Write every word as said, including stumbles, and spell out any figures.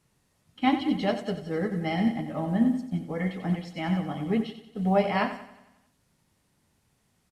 Can't you just observe men and omens in order to understand the language? The boy asked.